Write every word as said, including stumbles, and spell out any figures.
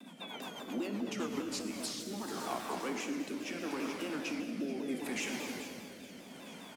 Wind turbines need smarter operation to generate energy more efficiently.